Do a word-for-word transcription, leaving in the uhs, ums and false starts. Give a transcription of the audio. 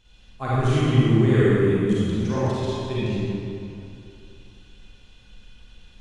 I presume you were weary of the amusement and dropped it, didn't you?